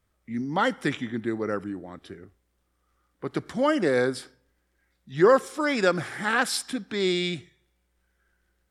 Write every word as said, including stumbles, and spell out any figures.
You might think you can do whatever you want to. But the point is, your freedom has to be